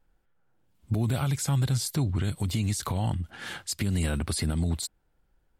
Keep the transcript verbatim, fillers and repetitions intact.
Både Alexander den store och Djingis khan spionerade på sina motståndare